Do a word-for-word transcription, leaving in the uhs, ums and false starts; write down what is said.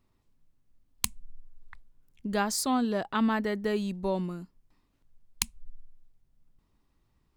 Gasɔ le amadede yibɔ me.